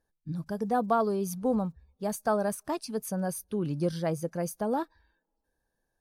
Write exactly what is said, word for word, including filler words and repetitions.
Но когда, балуясь бумом, я стал раскачиваться на стуле, держась за край стола,